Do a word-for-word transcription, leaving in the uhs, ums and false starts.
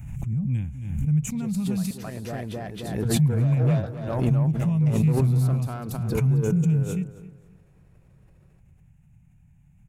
네. 그다음에 충남 서산시 포항시, 강원 춘천시